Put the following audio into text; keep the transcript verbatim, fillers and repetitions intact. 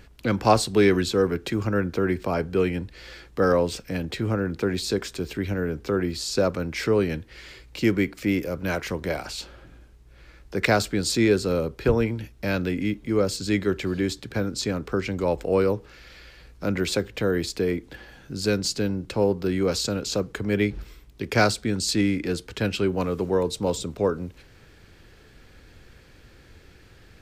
and possibly a reserve of two hundred thirty-five billion barrels and two hundred thirty-six to three hundred thirty-seven trillion cubic feet of natural gas. The Caspian Sea is appealing, and the U S is eager to reduce dependency on Persian Gulf oil. Under Secretary of State Zinston told the U S Senate subcommittee, the Caspian Sea is potentially one of the world's most important